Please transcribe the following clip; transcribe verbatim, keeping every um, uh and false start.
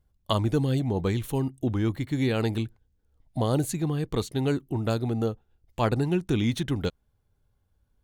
അമിതമായി mobile phone ഉപയോഗിക്കുകയാണെങ്കിൽ മാനസികമായ പ്രശ്നങ്ങൾ ഉണ്ടാകുമെന്ന് പഠനങ്ങൾ തെളിയിച്ചിട്ടുണ്ട്.